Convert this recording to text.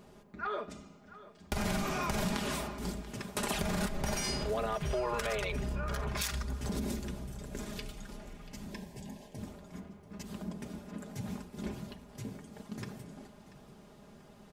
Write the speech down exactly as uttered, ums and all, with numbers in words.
One op four remaining.